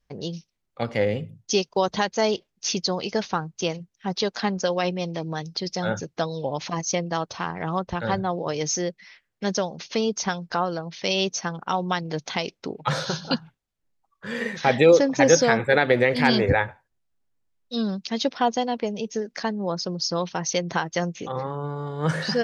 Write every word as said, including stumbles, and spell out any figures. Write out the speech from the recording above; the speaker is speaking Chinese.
反应。OK，结果他在其中一个房间，他就看着外面的门，就这样嗯子等我发现到他。然后他看嗯，到我也是那种非常高冷、非常傲慢的态度，他就他就躺甚至说，在那边这样看你嗯啦。嗯，他就趴在那边一直看我什么时候发现他这样子。哦，